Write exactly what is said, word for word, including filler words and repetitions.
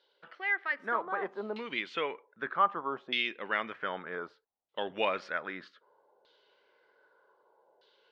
clarified so no, much. No, but it's in the movie. So the controversy around the film is, or was at least,